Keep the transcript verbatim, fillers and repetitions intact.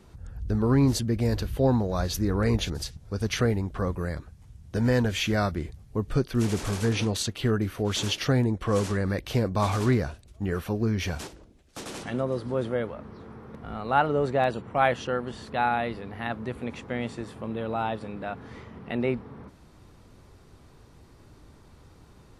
The Marines began to formalize the arrangements with a training program. The men of Shiabi were put through the Provisional Security Forces training program at Camp Bahariya near Fallujah. I know those boys very well. Uh, a lot of those guys are prior service guys and have different experiences from their lives, and uh, and they